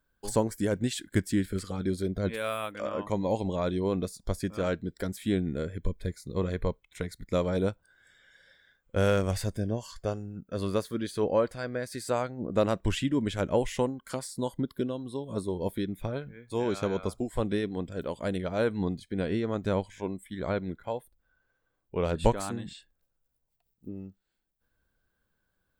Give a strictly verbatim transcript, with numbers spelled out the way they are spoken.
Songs, die halt nicht gezielt fürs Radio sind, halt ja, genau. äh, kommen auch im Radio und das passiert ja, ja halt mit ganz vielen äh, Hip-Hop-Texten oder Hip-Hop-Tracks mittlerweile. Äh, was hat der noch? Dann, also das würde ich so All-Time-mäßig sagen. Dann hat Bushido mich halt auch schon krass noch mitgenommen, so, also auf jeden Fall. Okay. So, ja, ich habe ja. auch das Buch von dem und halt auch einige Alben und ich bin ja eh jemand, der auch schon viel Alben gekauft. Oder halt ich Boxen. Gar nicht. Hm.